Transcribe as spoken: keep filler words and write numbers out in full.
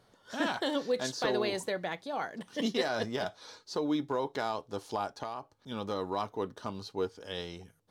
Yeah. Which, so, by the way, is their backyard. yeah, yeah. So we broke out the flat top. You know, the Rockwood comes with a